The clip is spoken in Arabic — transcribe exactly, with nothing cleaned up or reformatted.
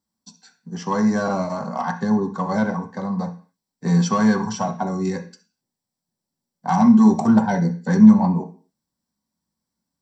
شويه عكاوي وكوارع والكلام ده، إيه، شويه يخش على الحلويات. عنده كل حاجه فاهمني ومنظور.